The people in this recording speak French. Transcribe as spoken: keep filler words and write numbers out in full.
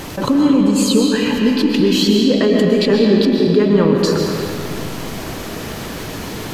La première édition, l'équipe des filles a été déclarée l'équipe gagnante.